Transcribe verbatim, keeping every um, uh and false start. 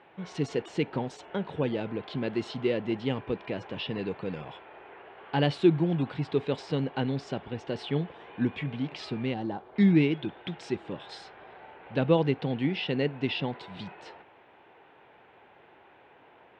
C'est cette séquence incroyable qui m'a décidé à dédier un podcast à Sinéad O'Connor. À la seconde où Kristofferson annonce sa prestation, le public se met à la huer de toutes ses forces. D'abord détendu, Sinéad déchante vite.